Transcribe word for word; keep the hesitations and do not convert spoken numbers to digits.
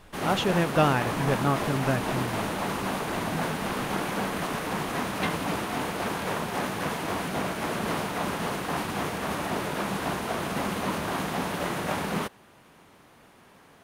I should have died if you had not come back to me.